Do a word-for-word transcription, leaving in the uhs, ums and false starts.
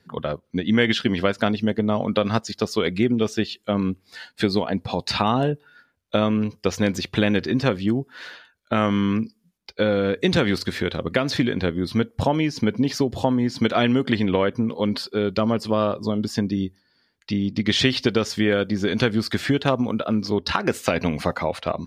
oder eine E-Mail geschrieben, ich weiß gar nicht mehr genau. Und dann hat sich das so ergeben, dass ich ähm, für so ein Portal, ähm, das nennt sich Planet Interview, ähm, äh, Interviews geführt habe. Ganz viele Interviews mit Promis, mit nicht so Promis, mit allen möglichen Leuten. Und äh, damals war so ein bisschen die die die Geschichte, dass wir diese Interviews geführt haben und an so Tageszeitungen verkauft haben.